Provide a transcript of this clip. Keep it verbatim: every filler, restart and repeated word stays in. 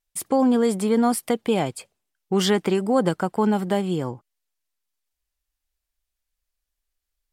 исполнилось девяносто пять, уже три года, как он овдовел.